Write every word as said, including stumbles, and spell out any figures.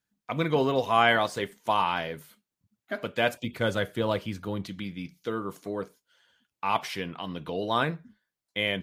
I'm going to go a little higher. I'll say five, okay. But that's because I feel like he's going to be the third or fourth option on the goal line. And